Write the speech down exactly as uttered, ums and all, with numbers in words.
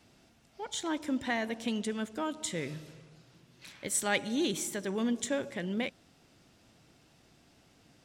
What shall I compare the kingdom of God to? It's like yeast that a woman took and mixed